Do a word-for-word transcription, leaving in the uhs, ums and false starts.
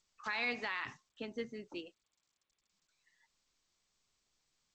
prior to that, consistency.